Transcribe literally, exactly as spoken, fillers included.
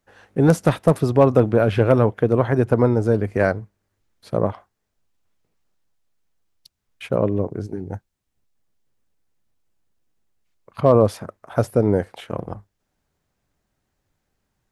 الناس تحتفظ برضك بأشغالها وكده، الواحد يتمنى ذلك يعني، بصراحة. إن شاء الله بإذن الله. خلاص، هستناك إن شاء الله.